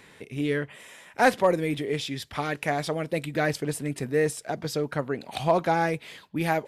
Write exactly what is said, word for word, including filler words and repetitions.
here as part of the Major Issues podcast. I want to thank you guys for listening to this episode covering Hawkeye. We have